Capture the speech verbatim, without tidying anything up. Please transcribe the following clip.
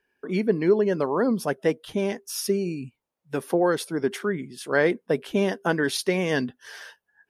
even newly in the rooms, like they can't see the forest through the trees, right? They can't understand